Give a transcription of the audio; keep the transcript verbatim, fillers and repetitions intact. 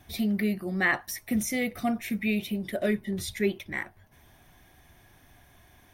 Google Maps, consider contributing to OpenStreetMap.